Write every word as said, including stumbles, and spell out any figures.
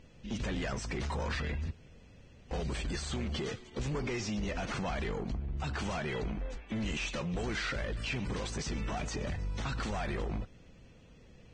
итальянской кожи. Обувь и сумки в магазине «Аквариум». «Аквариум» – нечто большее, чем просто симпатия. «Аквариум»